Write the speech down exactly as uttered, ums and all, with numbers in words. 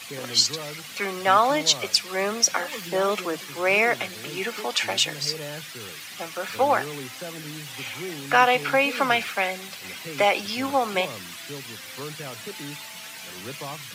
First, through knowledge, its rooms are filled with rare and beautiful treasures. Number four, God, I pray for my friend that you will make